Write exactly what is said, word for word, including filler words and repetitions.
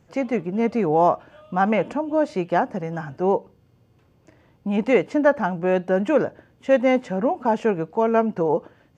진득이 내디워 맘에 첨거시가 드리나도 니들 친다 당부에 던줄 최대 저런 가쇼의 꼴람도